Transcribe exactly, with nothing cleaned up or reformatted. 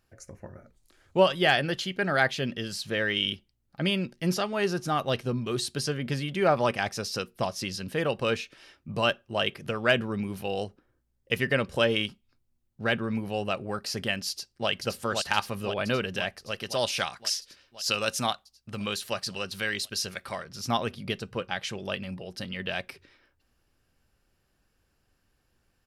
Excellent format. Well, yeah, and the cheap interaction is very... I mean, in some ways, it's not like the most specific because you do have like access to Thoughtseize and Fatal Push, but like the red removal, if you're going to play red removal that works against like the first half of the Winota deck, like it's all shocks. So that's not the most flexible. It's very specific cards. It's not like you get to put actual Lightning Bolt in your deck.